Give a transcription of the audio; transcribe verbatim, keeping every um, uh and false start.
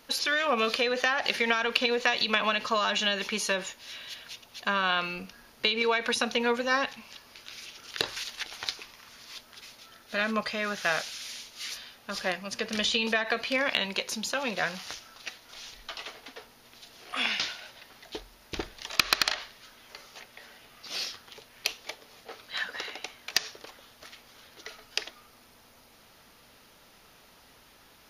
through. I'm okay with that. If you're not okay with that, you might want to collage another piece of um, baby wipe or something over that. But I'm okay with that. Okay, let's get the machine back up here and get some sewing done.